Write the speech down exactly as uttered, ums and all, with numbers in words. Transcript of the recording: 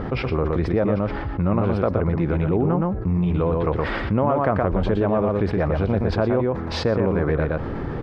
los cristianos no nos está permitido ni lo uno ni lo otro. No alcanza con ser llamados cristianos, es necesario serlo de veras.